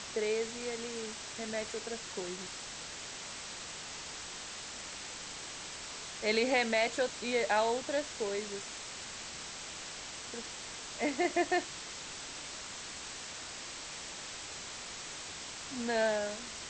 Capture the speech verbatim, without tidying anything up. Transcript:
treze ele remete a outras coisas. Ele remete a outras coisas. Não.